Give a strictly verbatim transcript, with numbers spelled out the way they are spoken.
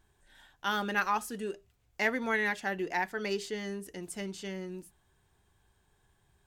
Um, and I also do, every morning I try to do affirmations, intentions,